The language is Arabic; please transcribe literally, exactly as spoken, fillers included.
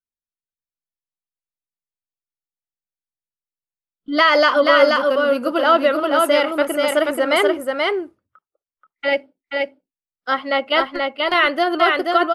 لا لا لا لا كانوا بيجيبوا الاول بيعملوا مسارح. فاكر المسارح زمان زمان؟ احنا كان احنا كان عندنا دلوقتي